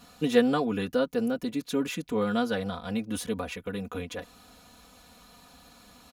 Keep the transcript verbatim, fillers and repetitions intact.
जेन्ना उलयता तेन्ना तेची चडशी तुळा जायना आनीक दुसरे भाशेकडेन खंयच्याय.